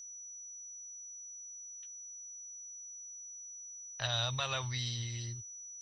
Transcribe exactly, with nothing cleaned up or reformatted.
อ่ามาลาวี